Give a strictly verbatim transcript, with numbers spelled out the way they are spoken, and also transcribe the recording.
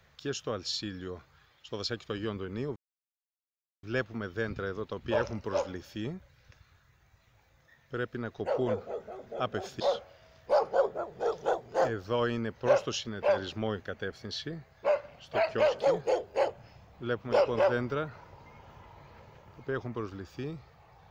και στο Αλσίλιο, στο δασάκι του Αγίου Αντωνίου. Βλέπουμε δέντρα εδώ τα οποία έχουν προσβληθεί. Πρέπει να κοπούν απευθείας. Εδώ είναι προς το συνεταιρισμό η κατεύθυνση, στο κιόσκι. Βλέπουμε λοιπόν δέντρα τα οποία έχουν προσβληθεί.